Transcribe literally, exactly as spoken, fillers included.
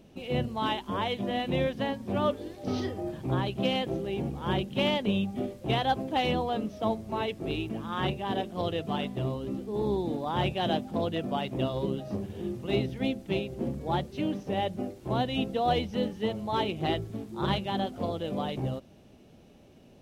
In my eyes and ears and throat, I can't sleep, I can't eat. Get a pail and soak my feet. I got a cold in my nose. Ooh, I got a cold in my nose. Please repeat what you said. Funny noises in my head. I got a cold in my nose.